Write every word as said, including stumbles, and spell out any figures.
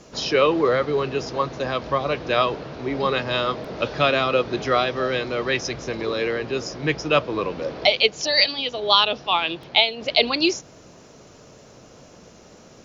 show where everyone just wants to have product out. We want to have a cutout of the driver and a racing simulator and just mix it up a little bit. It certainly is a lot of fun. And and when you